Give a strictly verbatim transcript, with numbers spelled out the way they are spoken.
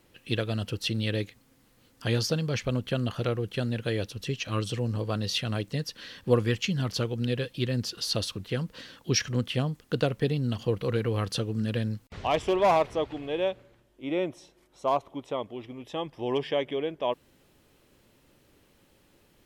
իրականացուցին երեկ։ Հայաստանի պաշտպանության նախարարության ներկայացուցիչ Արզրուն Հովանեսյան հայտնեց, որ վերջին հարձակումները իրենց սասկությամբ, ուշքնությամբ կդարբերին նախորդ օրերու հարձակումներեն։ Այսօրվա հարձակումները իրենց սաստկությամբ, ուժգնությամբ որոշակիորեն